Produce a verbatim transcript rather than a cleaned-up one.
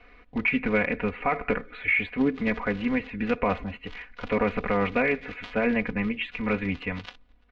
Учитывая этот фактор, существует необходимость в безопасности, которая сопровождается социально-экономическим развитием.